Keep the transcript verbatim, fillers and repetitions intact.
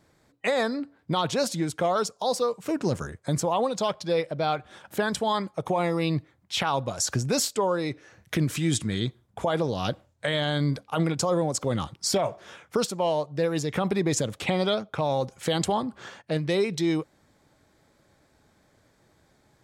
And not just used cars, also food delivery. And so I want to talk today about Fantone acquiring Chowbus, because this story confused me quite a lot. And I'm going to tell everyone what's going on. So first of all, there is a company based out of Canada called Fantone, and they do